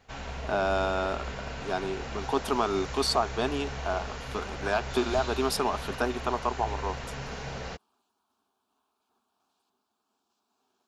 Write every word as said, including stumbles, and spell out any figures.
آه يعني من كتر ما القصه عجباني آه لعبت اللعبه دي مثلا وقفلتها يجي ثلاث اربع مرات.